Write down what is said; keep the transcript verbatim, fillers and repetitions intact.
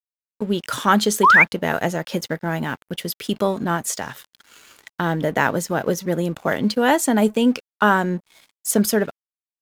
we consciously talked about as our kids were growing up, which was people, not stuff. Um, that that was what was really important to us. And I think um, some sort of